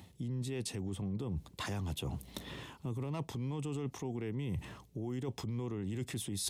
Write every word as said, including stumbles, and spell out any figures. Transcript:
인지의 재구성 등 다양하죠. 그러나 분노 조절 프로그램이 오히려 분노를 일으킬 수 있습니다.